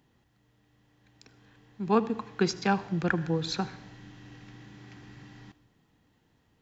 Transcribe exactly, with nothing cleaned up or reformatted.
бобик в гостях у барбоса